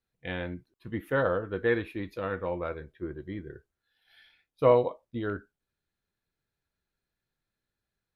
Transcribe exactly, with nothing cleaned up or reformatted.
And to be fair, the data sheets aren't all that intuitive either. So your